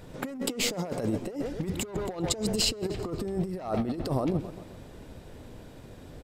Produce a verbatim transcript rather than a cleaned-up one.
ইউক্রেনকে সহায়তা দিতে মিত্র পঞ্চাশ দেশের প্রতিনিধিরা মিলিত হন।